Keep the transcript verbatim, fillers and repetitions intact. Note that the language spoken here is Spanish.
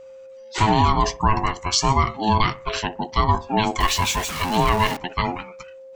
Solo de dos cuerdas de seda o de terciopeladas mientras se sostenía verticalmente.